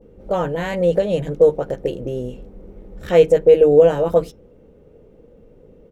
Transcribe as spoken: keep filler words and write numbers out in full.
ก่อนหน้านี้ก็ยังทำตัวปกติดีใครจะไปรู้ล่ะว่าเขา